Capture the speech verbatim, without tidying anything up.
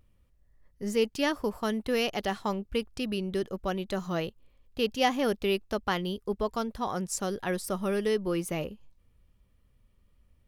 যেতিয়া শোষণটোৱে এটা সংপৃক্তি বিন্দুত উপনীত হয় তেতিয়াহে অতিৰিক্ত পানী উপকণ্ঠ অঞ্চল আৰু চহৰলৈ বৈ যায়।